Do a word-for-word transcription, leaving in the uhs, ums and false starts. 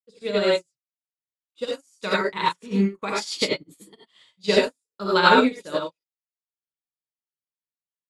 just realized, just start asking questions. Just allow yourself